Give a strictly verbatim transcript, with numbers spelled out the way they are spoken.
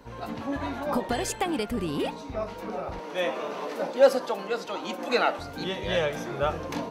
곧바로 식당일에 돌입. 네. 여섯 종, 여섯 종 이쁘게 놔주세요. 이쁘게. 예, 예, 알겠습니다.